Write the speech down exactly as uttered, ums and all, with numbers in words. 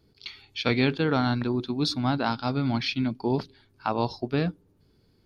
شاگرد راننده اتوبوس اومد عقب ماشین و گفت هوا خوبه؟